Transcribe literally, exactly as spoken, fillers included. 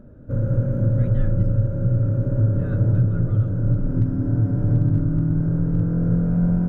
Right now, this bit. Yeah, that's my road.